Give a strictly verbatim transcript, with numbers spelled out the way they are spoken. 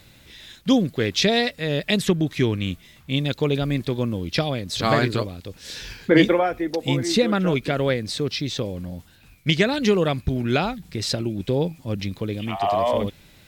Dunque c'è eh, Enzo Bucchioni in collegamento con noi. Ciao Enzo, Ciao, ben Enzo. ritrovato. Ben ritrovati, buon pomeriggio. Insieme a noi, caro Enzo, ci sono Michelangelo Rampulla, che saluto oggi in collegamento Ciao. telefonico.